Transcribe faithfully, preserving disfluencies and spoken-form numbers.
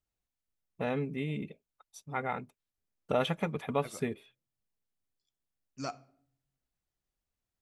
فاهم؟ دي أحسن حاجة عندي. ده شكلك بتحبها في الصيف. لا،